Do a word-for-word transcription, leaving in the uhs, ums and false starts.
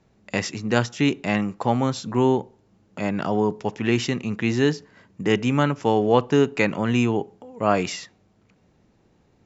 as industry and commerce grow and our population increases the demand for water can only rise